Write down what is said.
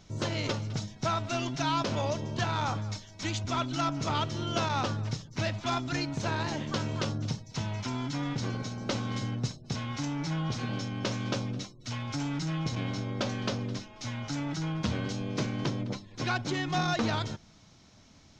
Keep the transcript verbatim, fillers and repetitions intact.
Velká voda, když padla, padla ve fabrice. Katě má jak